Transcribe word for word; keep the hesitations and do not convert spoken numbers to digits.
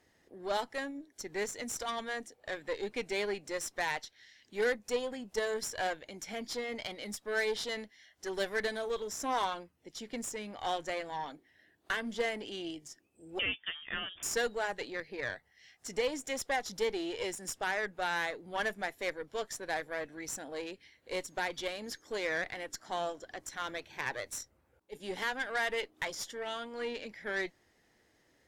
Welcome to this installment of the Uka Daily Dispatch, your daily dose of intention and inspiration delivered in a little song that you can sing all day long. I'm Jen Eads. I'm so glad that you're here. Today's dispatch ditty is inspired by one of my favorite books that I've read recently. It's by James Clear, and it's called Atomic Habits. If you haven't read it, I strongly encourage